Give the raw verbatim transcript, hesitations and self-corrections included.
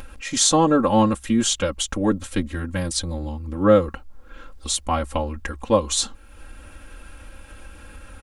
She sauntered on a few steps toward the figure advancing along the road. The spy followed her close.